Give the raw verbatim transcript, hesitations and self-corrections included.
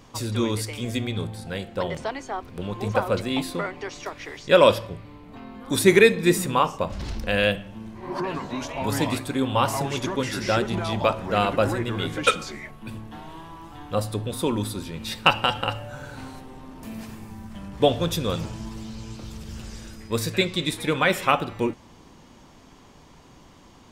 antes dos quinze minutos, né? Então, vamos tentar fazer isso. E é lógico, o segredo desse mapa é você destruir o máximo de quantidade de ba da base inimiga. Nossa, tô com soluços, gente. Bom, continuando. Você tem que destruir o mais rápido por...